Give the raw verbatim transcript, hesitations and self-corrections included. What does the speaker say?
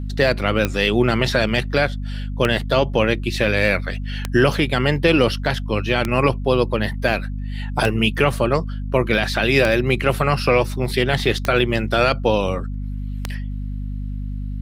a través de una mesa de mezclas conectado por X L R. Lógicamente los cascos ya no los puedo conectar al micrófono porque la salida del micrófono solo funciona si está alimentada por